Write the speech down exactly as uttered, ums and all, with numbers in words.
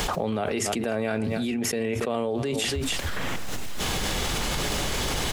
Onlar eskiden yani yirmi senelik falan olduğu için